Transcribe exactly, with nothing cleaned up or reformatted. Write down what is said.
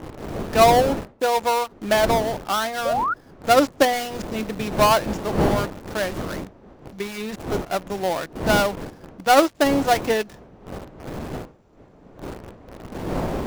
gold, silver, metal, iron, those things need to be brought into the Lord's treasury, to be used for, of the Lord. So those things I could